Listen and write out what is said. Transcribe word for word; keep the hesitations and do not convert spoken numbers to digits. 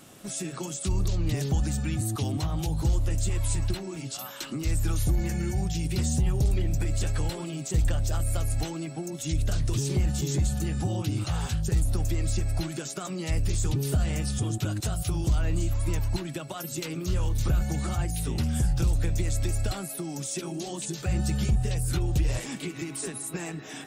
Przychodź tu do mnie, podejdź blisko, mam ochotę cię przytulić. Nie zrozumiem ludzi, wiesz, nie umiem być jak oni. Czekać aż zadzwoni budzik, tak do śmierci żyć w niewoli. Często wiem się wkurwiasz na mnie, tysiąc zajęć, wciąż brak czasu. Ale nic nie wkurwia bardziej mnie od braku hajsu. Trochę wiesz dystansu, się ułoży, będzie gites. Lubię, kiedy przed snem